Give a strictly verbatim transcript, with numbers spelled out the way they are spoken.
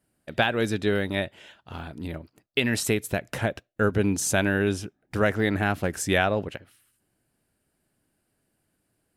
bad ways of doing it. Uh, you know, interstates that cut urban centers directly in half, like Seattle, which I